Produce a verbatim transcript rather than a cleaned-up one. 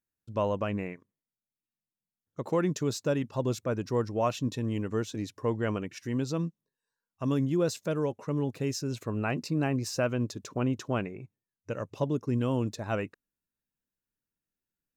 Hezbollah by name. According to a study published by the George Washington University's Program on Extremism, among U S federal criminal cases from nineteen ninety-seven to twenty twenty that are publicly known to have a